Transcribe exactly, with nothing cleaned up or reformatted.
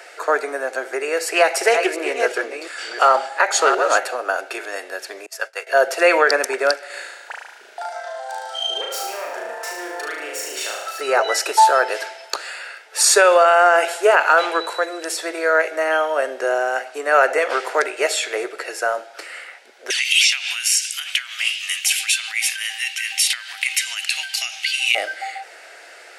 Recording another video. So yeah, today giving you another news. Um, actually, what am I talking about? Giving another news update. Uh, today we're going to be doing what's new on the Nintendo three D S eShop. So yeah, let's get started. So uh, yeah, I'm recording this video right now, and uh, you know, I didn't record it yesterday because um, the eShop was under maintenance for some reason, and it didn't start working until like twelve o'clock p m